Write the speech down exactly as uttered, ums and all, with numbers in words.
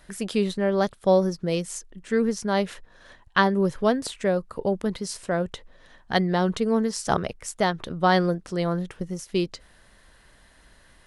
Executioner let fall his mace, drew his knife, and with one stroke opened his throat, and mounting on his stomach, stamped violently on it with his feet.